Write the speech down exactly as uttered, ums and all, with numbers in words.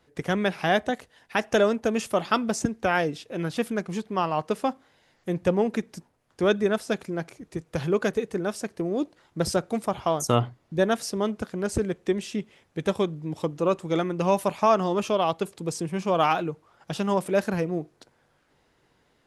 تكمل حياتك حتى لو انت مش فرحان بس انت عايش. انا شايف انك مشيت مع العاطفة انت ممكن ت- تودي نفسك انك تتهلكة، تقتل نفسك، تموت، بس هتكون فرحان. صح. ده نفس منطق الناس اللي بتمشي بتاخد مخدرات وكلام من ده. هو فرحان، هو ماشي ورا عاطفته بس مش ماشي ورا عقله، عشان هو في الاخر هيموت.